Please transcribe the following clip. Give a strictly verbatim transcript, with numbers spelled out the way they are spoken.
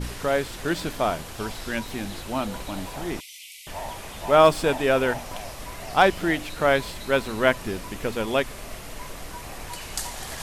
Christ crucified, First Corinthians one twenty-three. Well, said the other, I preach Christ resurrected because I like